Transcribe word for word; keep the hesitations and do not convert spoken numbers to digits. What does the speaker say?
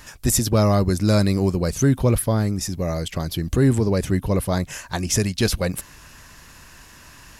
This is where I was learning all the way through qualifying. This is where I was trying to improve all the way through qualifying. And he said he just went